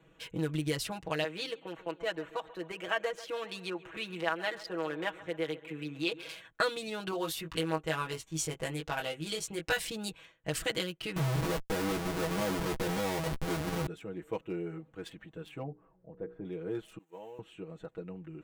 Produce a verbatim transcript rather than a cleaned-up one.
Une obligation pour la ville confrontée à de fortes dégradations liées aux pluies hivernales selon le maire Frédéric Cuvillier. Un million d'euros supplémentaires investis cette année par la ville et ce n'est pas fini. Frédéric Cuvillier. La période hivernale, notamment les inondations et les fortes précipitations, ont accéléré souvent sur un certain nombre de